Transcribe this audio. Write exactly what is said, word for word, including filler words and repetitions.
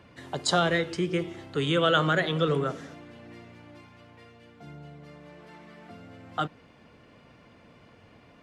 अच्छा आ रहा है, ठीक है, तो ये वाला हमारा एंगल होगा। अब